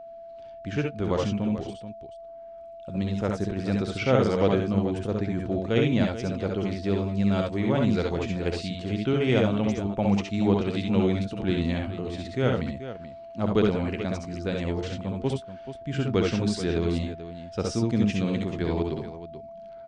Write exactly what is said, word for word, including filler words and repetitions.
Пишет The Washington Post. Администрация президента США разрабатывает новую стратегию по Украине, акцент которой сделан не на отвоевании захваченной Россией территории, а на том, чтобы помочь Киеву отразить новые наступления российской армии. Об этом американское издание Washington Post пишет в большом исследовании со ссылкой на чиновников Белого дома.